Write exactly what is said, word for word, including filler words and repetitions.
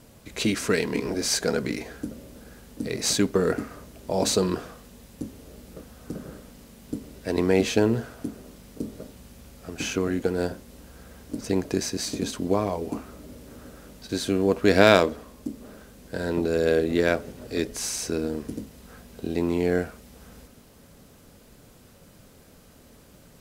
keyframing. This is going to be a super awesome animation. I'm sure you're gonna think this is just wow. So this is what we have, and uh, yeah, it's uh, linear